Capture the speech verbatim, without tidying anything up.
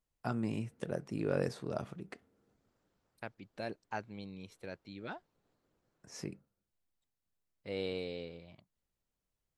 administrativa de Sudáfrica. Capital administrativa. Sí. Eh,